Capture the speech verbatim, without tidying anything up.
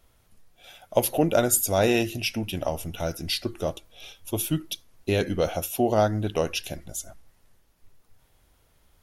Aufgrund eines zweijährigen Studienaufenthalts in Stuttgart verfügt er über hervorragende Deutschkenntnisse.